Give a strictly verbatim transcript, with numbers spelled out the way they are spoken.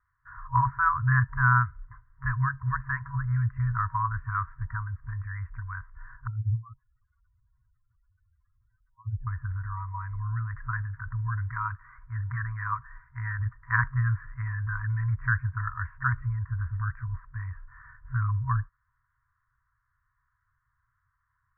Also, that uh, that we're, we're thankful that you would choose our Father's house to come and spend your Easter with. Uh, all the choices that are online. We're really excited that the Word of God is getting out, and it's active, and, uh, and many churches are, are stretching into this virtual space. So we're